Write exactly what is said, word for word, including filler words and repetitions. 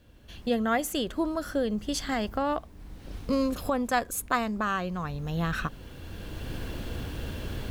อย่างน้อยสี่ทุ่มเมื่อคืนพี่ชัยก็ควรจะสแตนบายหน่อยไหมอะค่ะ